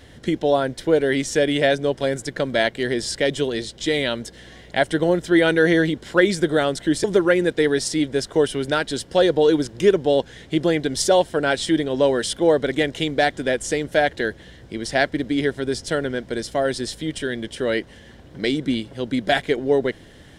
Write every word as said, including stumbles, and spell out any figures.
people on Twitter. He said he has no plans to come back here. His schedule is jammed. After going three under here, he praised the grounds crew. Some of the rain that they received, this course was not just playable, it was gettable. He blamed himself for not shooting a lower score, but again came back to that same factor. He was happy to be here for this tournament, but as far as his future in Detroit, maybe he'll be back at Warwick.